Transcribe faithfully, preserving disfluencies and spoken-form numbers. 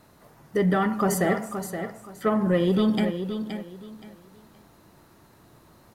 the Don Cossacks from raiding and